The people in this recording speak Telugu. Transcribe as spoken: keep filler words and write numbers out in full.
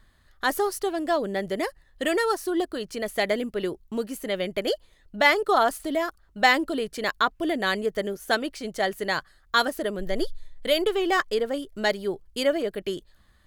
అసౌష్ఠవంగా ఉన్నందున రుణవసూళ్లకు ఇచ్చిన సడలింపులు ముగిసిన వెంటనే బ్యాంకు ఆస్తుల, బ్యాంకులు ఇచ్చిన అప్పుల నాణ్యతను సమీక్షించాల్సిన అవసరముందని రెండువేల ఇరవై మరియు ఇరవైఒకటి